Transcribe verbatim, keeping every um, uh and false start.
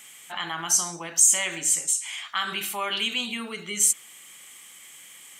and Amazon Web Services. And before leaving you with this